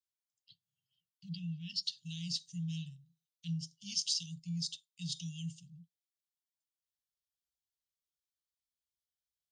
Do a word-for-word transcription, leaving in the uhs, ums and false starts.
To the west lies Crommelin, and east-southeast is Dwarfin.